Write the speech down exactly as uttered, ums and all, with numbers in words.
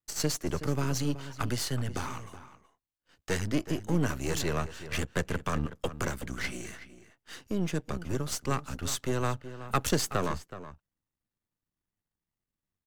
Z cesty doprovází, aby se nebálo. Tehdy i ona věřila, že Petr Pan opravdu žije. Jenže pak vyrostla a dospěla a přestala.